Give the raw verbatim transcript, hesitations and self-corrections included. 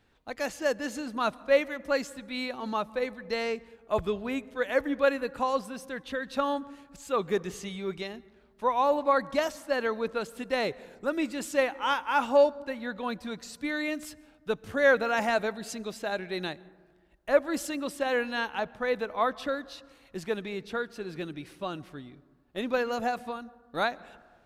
Like I said, this is my favorite place to be on my favorite day of the week. For everybody that calls this their church home, it's so good to see you again. For all of our guests that are with us today, let me just say, I, I hope that you're going to experience the prayer that I have every single Saturday night. Every single Saturday night, I pray that our church is going to be a church that is going to be fun for you. Anybody love have fun, right?